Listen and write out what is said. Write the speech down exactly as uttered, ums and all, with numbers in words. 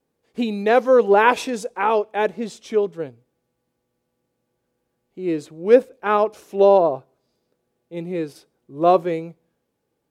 He never lashes out at His children. He is without flaw in His loving